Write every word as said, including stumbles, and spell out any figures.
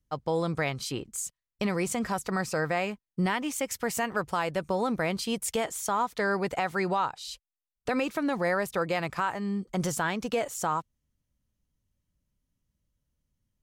of Boll and Branch sheets. In a recent customer survey, ninety-six percent replied that Boll and Branch sheets get softer with every wash. They're made from the rarest organic cotton and designed to get soft.